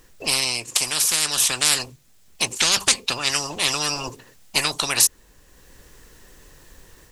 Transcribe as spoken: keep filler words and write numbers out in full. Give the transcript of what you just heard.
eh, que no sea emocional en todo aspecto, en un, en un, en un comercial.